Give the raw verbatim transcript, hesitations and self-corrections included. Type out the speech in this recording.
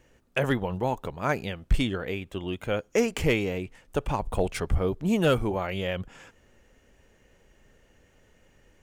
Everyone, welcome. I am Peter A. DeLuca, aka the Pop Culture Pope. You know who I am.